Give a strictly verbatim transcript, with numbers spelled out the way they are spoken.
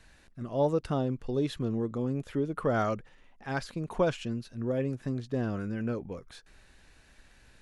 And all the time, policemen were going through the crowd, asking questions and writing things down in their notebooks.